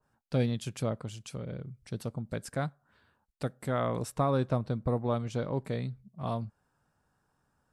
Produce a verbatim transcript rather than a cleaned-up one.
to je niečo, čo, akože, čo, je, čo je celkom pecka. Tak stále je tam ten problém, že OK, a